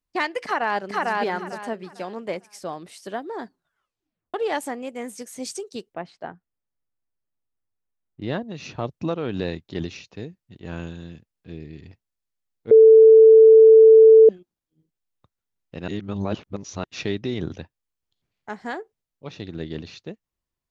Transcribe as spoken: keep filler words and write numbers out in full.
Kendi kararınız Kararın, bir anda kararın, tabii kararın. ki. Onun da etkisi olmuştur ama. Oraya sen niye denizcilik seçtin ki ilk başta? Yani şartlar öyle gelişti. Yani e, yani Aiming Life şey değildi. Aha. O şekilde gelişti.